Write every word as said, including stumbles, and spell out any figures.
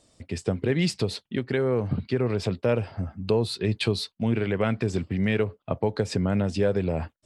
que están previstos. Yo creo, quiero resaltar dos hechos muy relevantes. Del primero, a pocas semanas ya de la